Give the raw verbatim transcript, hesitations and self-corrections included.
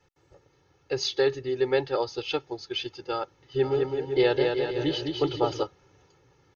Es stellte die Elemente aus der Schöpfungsgeschichte dar: Himmel, Erde, Licht und Wasser.